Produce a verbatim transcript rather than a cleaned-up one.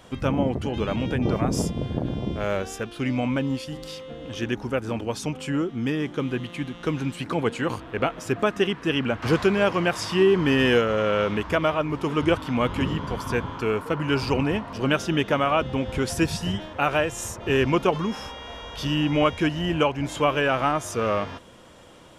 notamment autour de la montagne de Reims. Euh, c'est absolument magnifique. J'ai découvert des endroits somptueux, mais comme d'habitude, comme je ne suis qu'en voiture, eh ben, c'est pas terrible, terrible. Je tenais à remercier mes, euh, mes camarades motovlogueurs qui m'ont accueilli pour cette euh, fabuleuse journée. Je remercie mes camarades, donc Sefi, Ares et Motorblue, qui m'ont accueilli lors d'une soirée à Reims. Euh,